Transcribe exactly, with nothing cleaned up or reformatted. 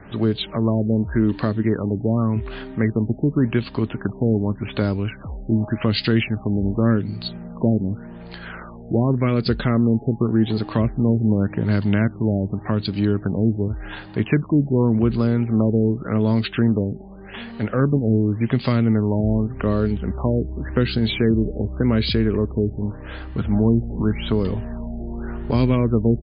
which allow them to propagate underground, make them particularly difficult to control once established, leading to frustration from many gardens. Gardens. Wild violets are common in temperate regions across North America and have naturalized in parts of Europe and Asia. They typically grow in woodlands, meadows, and along streambanks. In urban areas, you can find them in lawns, gardens, and parks, especially in shaded or semi-shaded locations with moist, rich soil. Wild violets are